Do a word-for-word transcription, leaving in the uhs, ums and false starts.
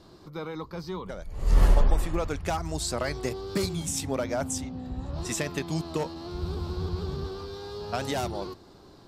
Perdere l'occasione. Vabbè. Ho configurato il Camus, rende benissimo ragazzi, si sente tutto. Andiamo.